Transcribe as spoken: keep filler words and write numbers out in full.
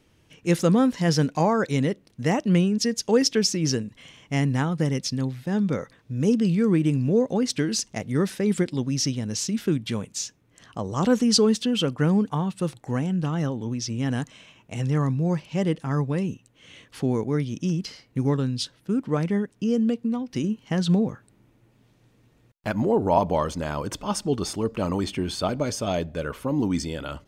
If the month has an R in it, that means it's oyster season. And now that it's November, maybe you're eating more oysters at your favorite Louisiana seafood joints. A lot of these oysters are grown off of Grand Isle, Louisiana, and there are more headed our way. For Where You Eat, New Orleans food writer Ian McNulty has more. At more raw bars now, it's possible to slurp down oysters side by side that are from Louisiana